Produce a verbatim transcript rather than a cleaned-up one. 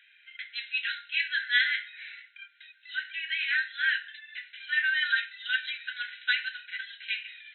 And if you don't give them that, what do they have left? It's literally like watching someone fight with a pillowcase.